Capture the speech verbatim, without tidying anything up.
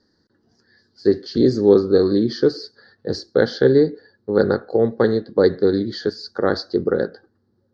The cheese was delicious, especially when accompanied by delicious crusty bread.